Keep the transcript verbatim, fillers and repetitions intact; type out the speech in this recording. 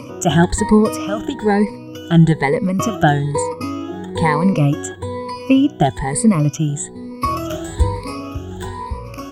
to help support healthy growth and development of bones. Cow and Gate. Feed their personalities.